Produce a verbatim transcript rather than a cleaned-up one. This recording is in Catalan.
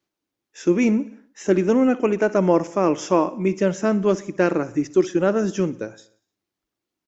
Sovint se li dóna una qualitat amorfa al so mitjançant dues guitarres distorsionades juntes.